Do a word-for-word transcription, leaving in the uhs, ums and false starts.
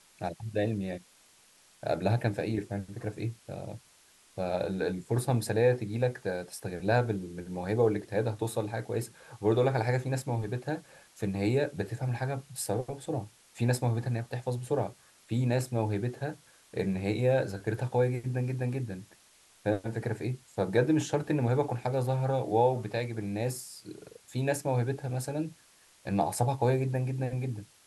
على حد علمي يعني. قبلها كان فقير، فاهم الفكره في ايه؟ ف- فالفرصه مثاليه تجي لك تستغلها بال- بالموهبه والاجتهاد، هتوصل لحاجه كويسه. وبرضه اقول لك على حاجه، في ناس موهبتها في ان هي بتفهم الحاجه بتستوعبها بسرعه، في ناس موهبتها ان هي بتحفظ بسرعه، في ناس موهبتها ان هي ذاكرتها قويه جدا جدا جدا. فاهم الفكره في ايه؟ فبجد مش شرط ان الموهبه تكون حاجه ظاهره واو بتعجب الناس. في ناس موهبتها مثلا ان اعصابها قويه جدا جدا جدا.